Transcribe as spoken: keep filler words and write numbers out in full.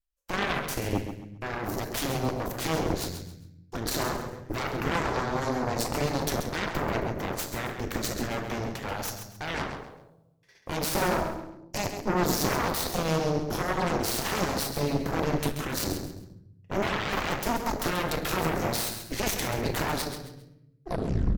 party of the King of Kings. And so that girl alone was able to operate against that because it had been cast out. And so it results in Paul and Silas being put into prison. And I, I took the time to cover this history because